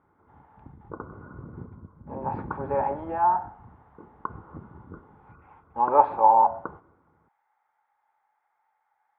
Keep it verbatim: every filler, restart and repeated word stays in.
La scuderia non lo so.